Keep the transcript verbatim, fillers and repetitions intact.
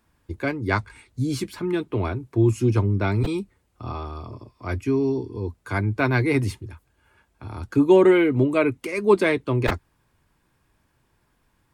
그러니까 약 이십삼 년 동안 보수 정당이 어, 아주 간단하게 해드십니다. 아, 그거를 뭔가를 깨고자 했던 게